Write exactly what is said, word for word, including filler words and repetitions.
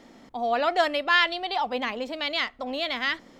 โอ้โหแล้วเดินในบ้านนี่ไม่ได้ออกไปไหนเลยใช่ไหมเนี่ยตรงนี้เนี่ยฮะ